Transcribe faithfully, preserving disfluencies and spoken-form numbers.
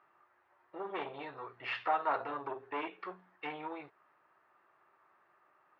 Um menino está nadando peito em um